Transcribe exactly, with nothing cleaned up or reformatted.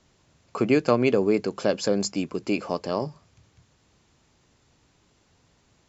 could you tell me the way to Klapsons the Boutique Hotel